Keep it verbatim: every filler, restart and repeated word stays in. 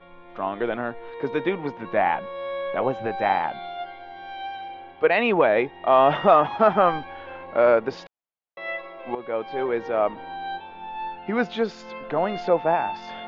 stronger than her. Because the dude was the dad. That was the dad. But anyway, uh, uh, the story we'll go to is, um, he was just going so fast.